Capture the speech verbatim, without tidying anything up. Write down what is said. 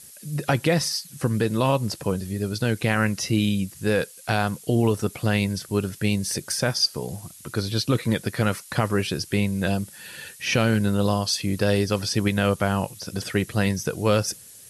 I guess from bin Laden's point of view, there was no guarantee that um, all of the planes would have been successful, because just looking at the kind of coverage that's been um, shown in the last few days, obviously we know about the three planes that were